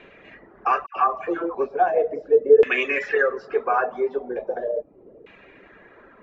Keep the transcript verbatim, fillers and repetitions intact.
आप आपसे जो गुजरा है पिछले डेढ़ महीने से और उसके बाद ये जो मिलता है